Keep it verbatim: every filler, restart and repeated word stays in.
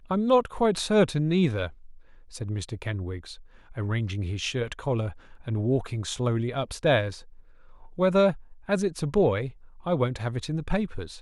"I'm not quite certain neither," said Mister Kenwigs, arranging his shirt collar and walking slowly upstairs, "whether, as it's a boy, I won't have it in the papers."